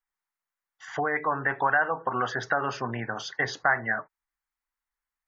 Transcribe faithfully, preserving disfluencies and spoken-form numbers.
Fue condecorado por los Estados Unidos, España.